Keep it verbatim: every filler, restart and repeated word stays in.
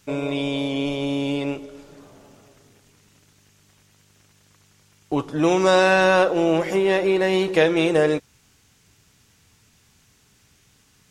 أتل ما أوحي إليك من الكتاب